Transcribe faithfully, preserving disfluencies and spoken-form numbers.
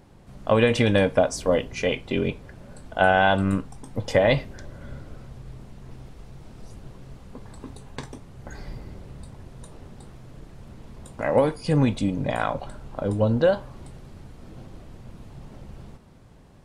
Oh, we don't even know if that's the right shape, do we? Um, okay. Alright, what can we do now? I wonder.